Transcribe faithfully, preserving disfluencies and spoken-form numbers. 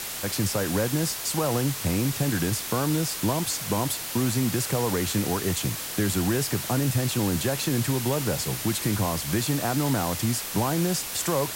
Infection site redness, swelling, pain, tenderness, firmness, lumps, bumps, bruising, discoloration, or itching. There's a risk of unintentional injection into a blood vessel, which can cause vision abnormalities, blindness, stroke,